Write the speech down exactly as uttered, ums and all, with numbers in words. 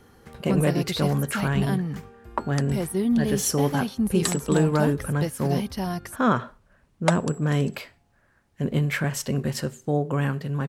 getting ready to go on the train, when I just saw that piece of blue rope and I thought, huh, that would make an interesting bit of foreground in my